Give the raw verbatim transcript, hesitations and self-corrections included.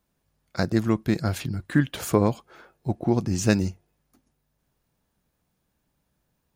a développé un film culte fort au cours des années.